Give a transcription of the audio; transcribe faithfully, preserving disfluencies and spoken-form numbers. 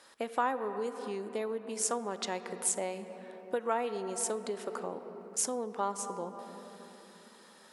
If I were with you, there would be so much I could say, but writing is so difficult, so impossible.